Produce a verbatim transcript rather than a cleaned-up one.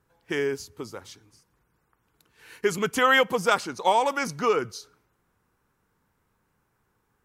his possessions. His material possessions, all of his goods,